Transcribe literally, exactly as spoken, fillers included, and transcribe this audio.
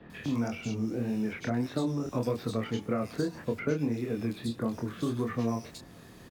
naszym y, mieszkańcom owoce Waszej pracy. W poprzedniej edycji konkursu zgłoszono